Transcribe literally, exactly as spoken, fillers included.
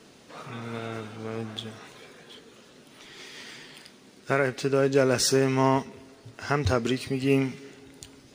در ابتدای جلسه ما هم تبریک میگیم